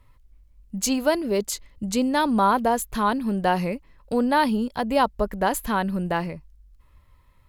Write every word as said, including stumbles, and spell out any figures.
ਜੀਵਨ ਵਿੱਚ ਜਿੰਨਾ ਮਾਂ ਦਾ ਸਥਾਨ ਹੁੰਦਾ ਹੈ, ਓਨਾ ਹੀ ਅਧਿਆਪਕ ਦਾ ਸਥਾਨ ਹੁੰਦਾ ਹੈ।